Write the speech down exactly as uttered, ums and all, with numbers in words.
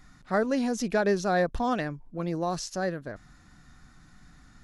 Hardly has he got his eye upon him when he lost sight of him.